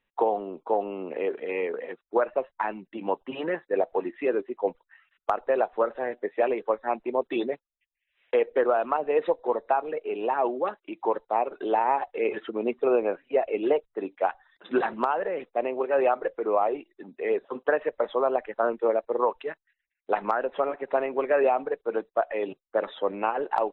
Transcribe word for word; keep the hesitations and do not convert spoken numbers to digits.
con, con eh, eh, fuerzas antimotines de la policía, es decir, con parte de las fuerzas especiales y fuerzas antimotines, eh, pero además de eso cortarle el agua y cortar la eh, el suministro de energía eléctrica. Las madres están en huelga de hambre, pero hay eh, son trece personas las que están dentro de la parroquia. Las madres son las que están en huelga de hambre, pero el, el personal